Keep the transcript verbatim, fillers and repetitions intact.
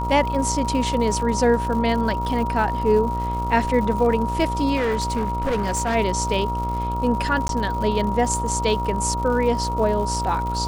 That institution is reserved for men like Kennicott who, after devoting fifty years to putting aside his stake, incontinently invest the stake in spurious oil stocks.